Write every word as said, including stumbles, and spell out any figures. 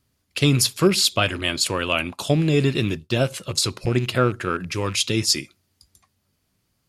Kane's first Spider-Man storyline culminated in the death of supporting character George Stacy.